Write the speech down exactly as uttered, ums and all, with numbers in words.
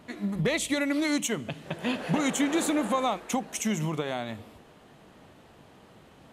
Beş görünümlü üçüm. Bu üçüncü sınıf falan. Çok küçüğüz burada yani.